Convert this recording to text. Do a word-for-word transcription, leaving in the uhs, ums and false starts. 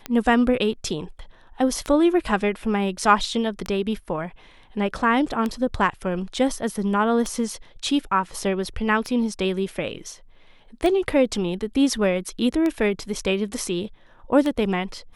November eighteenth. I was fully recovered from my exhaustion of the day before, and I climbed onto the platform just as the Nautilus's chief officer was pronouncing his daily phrase. It then occurred to me that these words either referred to the state of the sea, or that they meant,